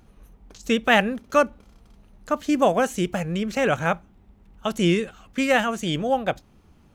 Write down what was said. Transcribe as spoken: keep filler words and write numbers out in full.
สีแป้นก็ก็พี่บอกว่าสีแป้นนี้ไม่ใช่เหรอครับเอาสีพี่จะเอาสีม่วงกับ